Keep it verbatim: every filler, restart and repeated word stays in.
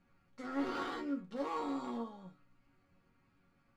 Grand Ball!